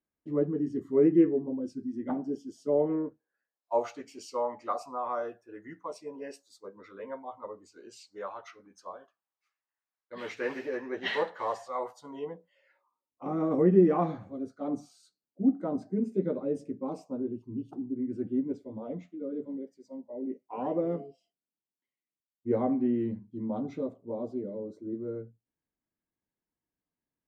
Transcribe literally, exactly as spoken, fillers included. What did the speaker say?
Ich wollte mir diese Folge, wo man mal so diese ganze Saison, Aufstiegssaison, Klassenerhalt, Revue passieren lässt, das wollten wir schon länger machen, aber wie so ist, wer hat schon die Zeit? Wir haben ja ständig irgendwelche Podcasts aufzunehmen. Äh, heute, ja, war das ganz gut, ganz günstig, hat alles gepasst. Natürlich nicht unbedingt das Ergebnis vom Heimspiel heute vom F C Sankt Pauli, aber wir haben die, die Mannschaft quasi aus Lever